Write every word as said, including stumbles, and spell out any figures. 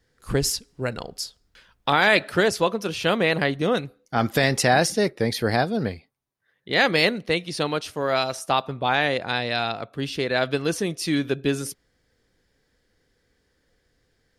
Chris Reynolds. All right, Chris, welcome to the show, man. How you doing? I'm fantastic. Thanks for having me. Yeah, man. Thank you so much for uh, stopping by. I uh, appreciate it. I've been listening to the business